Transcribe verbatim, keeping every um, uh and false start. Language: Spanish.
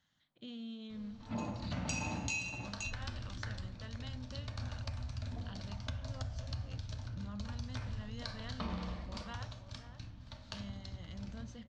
Y mental, o sea, mentalmente a, a recuerdos que normalmente en la vida real no recordás. Eh, entonces